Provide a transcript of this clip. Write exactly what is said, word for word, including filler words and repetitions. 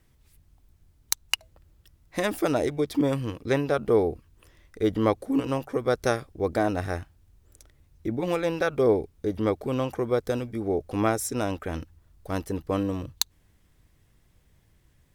Hemfa na ibotum ehu Linda Doll edwumakuw no nkrobata wɔ Ghana ha. Ibohu Linda Doll edwumakuw no nkrobata no bi wɔ Kumasi na Nkran, Kwantempɔn no mu.